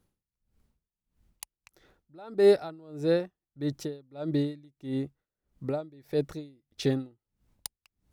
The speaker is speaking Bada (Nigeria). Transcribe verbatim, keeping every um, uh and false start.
Blambe a nwanzɛ, becɛ blambe like, blambe fɛtri cɛnu.